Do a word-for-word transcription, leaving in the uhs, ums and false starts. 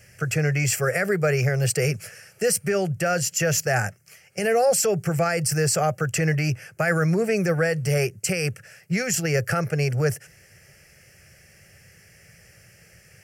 opportunities for everybody here in the state. This bill does just that. And it also provides this opportunity by removing the red tape, usually accompanied with